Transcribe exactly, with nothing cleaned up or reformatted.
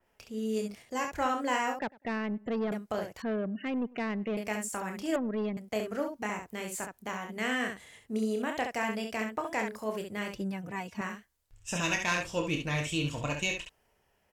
ทีนและพร้อมแล้วกับการเตรียมเปิดเทอมให้มีการเรียนการสอนที่โรงเรียนเต็มรูปแบบในสัปดาห์หน้ามีมาตรการในการป้องกันโควิด สิบเก้า อย่างไรคะสถานการณ์โควิด สิบเก้า ของประเทศ